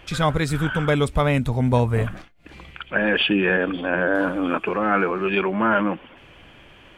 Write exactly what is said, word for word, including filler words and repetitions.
Ci siamo presi tutto un bello spavento con Bove. Eh sì, è, è naturale, voglio dire, umano.